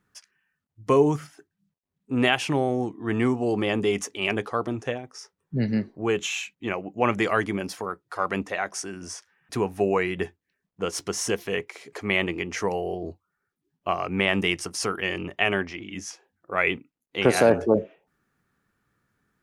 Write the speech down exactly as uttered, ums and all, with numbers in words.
both national renewable mandates and a carbon tax, mm-hmm. which, you know, one of the arguments for a carbon tax is to avoid the specific command and control uh, mandates of certain energies, right? And, Precisely.